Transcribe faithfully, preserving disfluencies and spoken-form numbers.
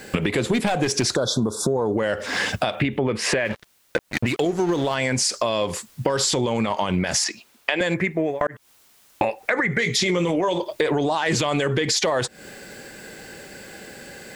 Because we've had this discussion before where uh, people have said the over-reliance of Barcelona on Messi. And then people will argue, well, every big team in the world, it relies on their big stars.